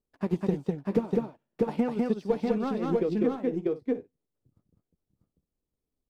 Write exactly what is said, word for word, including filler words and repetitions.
I get there, there. I got God. God handle the situation right. He goes, good. He goes, good.